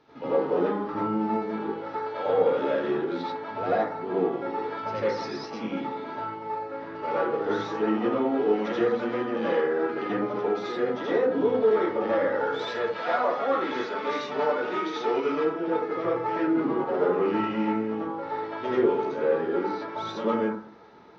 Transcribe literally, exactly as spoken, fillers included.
Bubbling crude, oil that is, black gold, Texas tea. Well, the first thing you know, old Jed's a millionaire. The young folks said, Jed, move away from there. Said, California is the place you ought to be. So they loaded up the truck and moved to Beverly Hills, that is, swimming